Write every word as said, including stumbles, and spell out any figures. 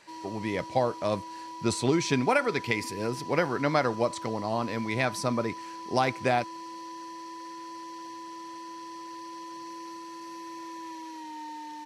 will be a part of the solution, whatever the case is, whatever, no matter what's going on. And we have somebody like that.